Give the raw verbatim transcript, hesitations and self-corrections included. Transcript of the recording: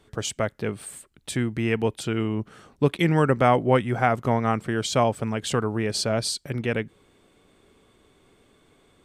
perspective to be able to look inward about what you have going on for yourself and like sort of reassess and get a